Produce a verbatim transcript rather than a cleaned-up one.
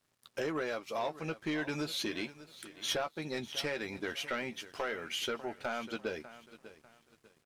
Arabs often appeared in the city, shouting and chanting their strange prayers several times a day.